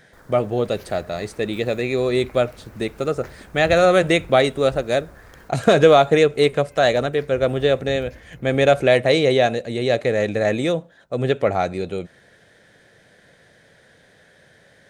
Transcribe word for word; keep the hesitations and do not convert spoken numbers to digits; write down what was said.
but बहुत अच्छा था, इस तरीके से था कि वो एक बार देखता था सर, मैं कहता था भाई देख भाई तू ऐसा कर जब आखिरी एक हफ्ता आएगा ना पेपर का, मुझे अपने, मैं मेरा फ्लैट है ही, यही आने यही आके रह रह लियो और मुझे पढ़ा दियो जो